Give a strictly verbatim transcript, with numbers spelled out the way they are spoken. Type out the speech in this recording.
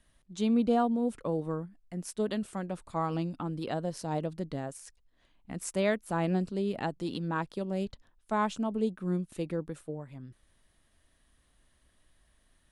Jimmie Dale moved over and stood in front of Carling on the other side of the desk and stared silently at the immaculate, fashionably groomed figure before him.